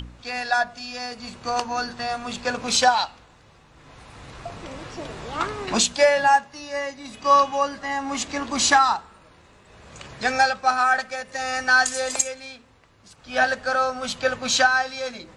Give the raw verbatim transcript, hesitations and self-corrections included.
कहलाती है, जिसको बोलते हैं मुश्किल कुशा। मुश्किल आती है जिसको बोलते हैं मुश्किल कुशा। जंगल पहाड़ कहते हैं नाज़ अली अली, इसकी हल करो मुश्किल कुशा अली अली।